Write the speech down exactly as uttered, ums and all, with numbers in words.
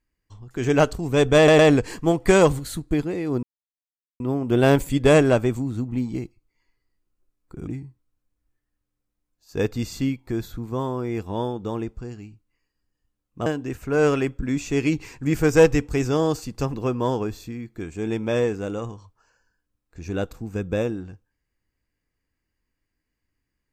que je la trouvais belle, mon cœur vous soupirez, au nom de l'infidèle avez-vous oublié que c'est ici que souvent errant dans les prairies, ma main des fleurs les plus chéries lui faisait des présents si tendrement reçus que je l'aimais alors, que je la trouvais belle,